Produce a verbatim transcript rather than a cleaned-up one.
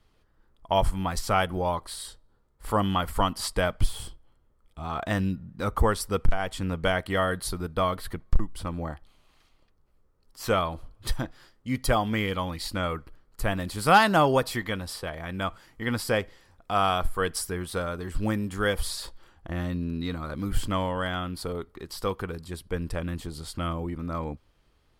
off of my sidewalks, from my front steps, uh, and, of course, the patch in the backyard so the dogs could poop somewhere. So, you tell me it only snowed ten inches. I know what you're going to say. I know. You're going to say, uh, Fritz, there's uh, there's wind drifts, and, you know, that moves snow around, so it still could have just been ten inches of snow, even though